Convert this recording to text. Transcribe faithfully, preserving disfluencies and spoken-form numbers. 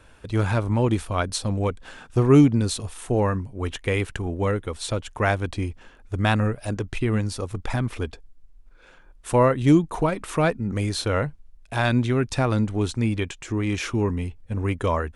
You have modified somewhat the rudeness of form which gave to a work of such gravity the manner and appearance of a pamphlet. For you quite frightened me, sir, and your talent was needed to reassure me in regard